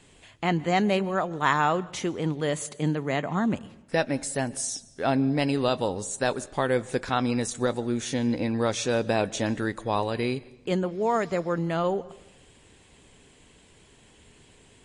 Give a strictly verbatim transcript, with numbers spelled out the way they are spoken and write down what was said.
And then they were allowed to enlist in the Red Army. That makes sense on many levels. That was part of the communist revolution in Russia about gender equality. In the war, there were no